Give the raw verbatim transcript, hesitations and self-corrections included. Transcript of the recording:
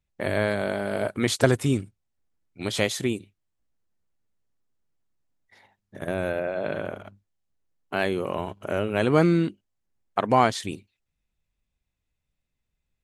آه مش تلاتين ومش عشرين. آه ايوه اه آه، غالبا اربعة وعشرين.